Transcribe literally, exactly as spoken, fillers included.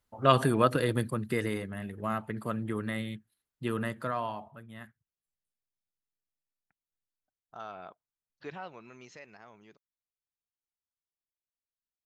เราถือว่าตัวเองเป็นคนเกเรไหมหรือว่าเป็นคนอยู่ในอยู่ในกรอบอย่างเงี้ยเอ่อคือถ้าสมมติมันมีเส้นนะผมอยู่